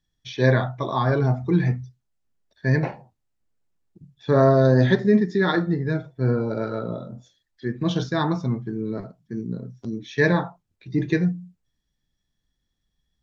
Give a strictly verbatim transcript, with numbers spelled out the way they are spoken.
الشارع، طلقة عيالها في كل حتة. فاهم؟ فحته ان انت تسيبي على ابنك ده في في اتناشر ساعه مثلا في ال... في ال... في الشارع كتير كده.